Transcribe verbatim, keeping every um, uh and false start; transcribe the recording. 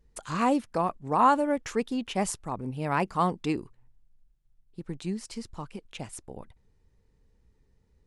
I've got rather a tricky chess problem here I can't do. He produced his pocket chessboard.